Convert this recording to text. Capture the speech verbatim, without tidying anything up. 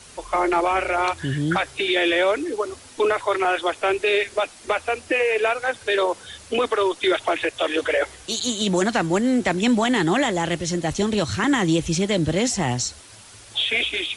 Navarra, uh-huh. Castilla y León, y bueno, unas jornadas bastante bastante largas, pero muy productivas para el sector, yo creo. Y, y, y bueno, tan buen, también buena, ¿no? La, la representación riojana, diecisiete empresas. Sí, sí, sí.